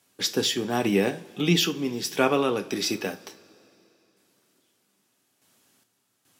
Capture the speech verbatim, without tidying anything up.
estacionària li subministrava l'electricitat.